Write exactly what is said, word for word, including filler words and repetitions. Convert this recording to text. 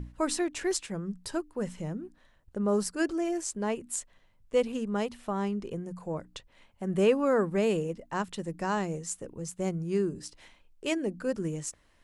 For Sir Tristram took with him the most goodliest knights that he might find in the court, and they were arrayed after the guise that was then used, in the goodliest.